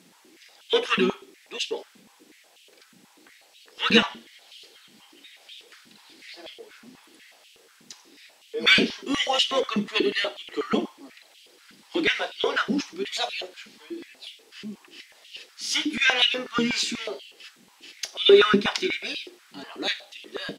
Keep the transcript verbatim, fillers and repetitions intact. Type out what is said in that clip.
Entre deux, doucement. Regarde. Mais heureusement, comme tu as donné un coup de collant, regarde maintenant la bouche, tu peux tout ça, regarde. Si tu as la même position en ayant écarté les billes, alors là,